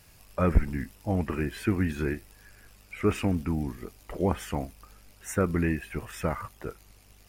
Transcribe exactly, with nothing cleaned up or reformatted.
Avenue André Cerizay, soixante-douze, trois cents Sablé-sur-Sarthe